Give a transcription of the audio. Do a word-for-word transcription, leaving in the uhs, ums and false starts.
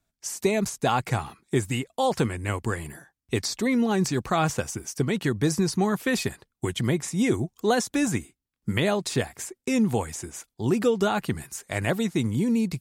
Stamps dot com is the ultimate no-brainer. It streamlines your processes to make your business more efficient, which makes you less busy. Mail checks, invoices, legal documents, and everything you need to